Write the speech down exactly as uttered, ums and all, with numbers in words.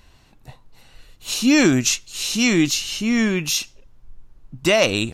huge, huge, huge day